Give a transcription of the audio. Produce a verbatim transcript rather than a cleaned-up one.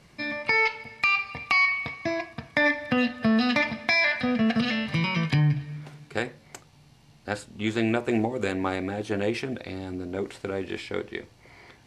Okay, that's using nothing more than my imagination and the notes that I just showed you.